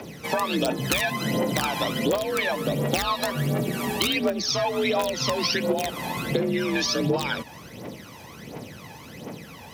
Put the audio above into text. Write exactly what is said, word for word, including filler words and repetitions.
from the dead by the glory of the Father, even so we also should walk in newness of life.